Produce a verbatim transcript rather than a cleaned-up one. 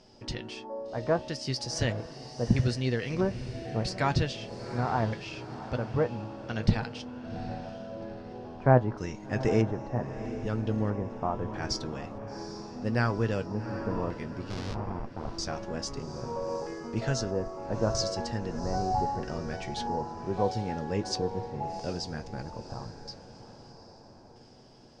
Augustus used to say that he was neither English, nor Scottish, nor Irish, but a Briton unattached. Tragically, at the age of ten, young De Morgan's father passed away. The now widowed Missus De Morgan became Southwest England. Because of this, Augustus attended many different elementary schools, resulting in a late surfacing of his mathematical talents.